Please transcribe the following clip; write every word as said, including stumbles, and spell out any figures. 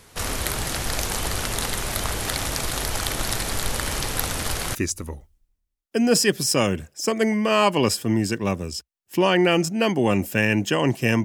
Festival. In this episode, something marvellous for music lovers. Flying Nun's number one fan, Joan Campbell,